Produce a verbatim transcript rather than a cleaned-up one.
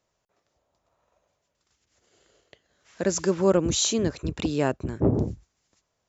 разговор о мужчинах неприятно